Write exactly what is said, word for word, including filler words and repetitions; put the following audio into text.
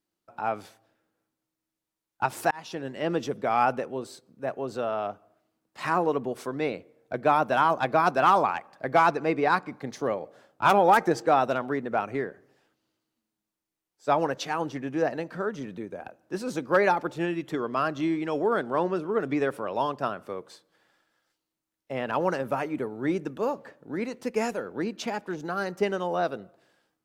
I've I've fashioned an image of God that was that was uh, palatable for me, a God that I a God that I liked, a God that maybe I could control. I don't like this God that I'm reading about here. So I want to challenge you to do that and encourage you to do that. This is a great opportunity to remind you, you know, we're in Romans. We're going to be there for a long time, folks. And I want to invite you to read the book. Read it together. Read chapters nine, ten, and eleven.